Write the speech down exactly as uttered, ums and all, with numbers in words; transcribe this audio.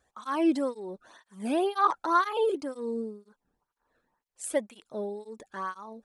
"Idle! They are idle!" said the old Owl.